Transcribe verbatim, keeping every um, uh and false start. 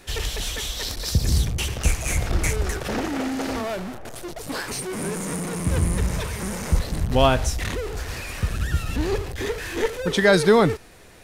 What? What you guys doing?